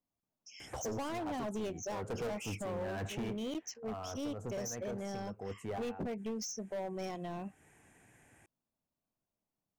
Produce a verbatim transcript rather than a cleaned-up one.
Why now the exact threshold? We need to repeat this in a reproducible manner.